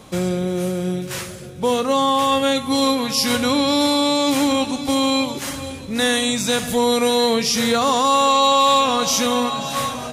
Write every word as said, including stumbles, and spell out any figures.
برام گوشلوق بود نیزه فروشیاشون